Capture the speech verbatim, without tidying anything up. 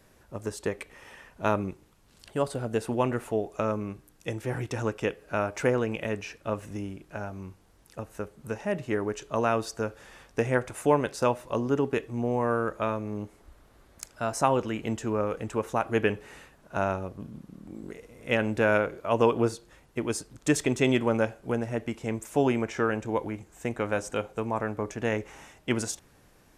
of the stick. Um, you also have this wonderful um, and very delicate uh, trailing edge of the um, of the, the head here, which allows the, the hair to form itself a little bit more um, uh, solidly into a, into a flat ribbon. Uh, and uh, although it was, it was discontinued when the, when the head became fully mature into what we think of as the, the modern bow today, it was a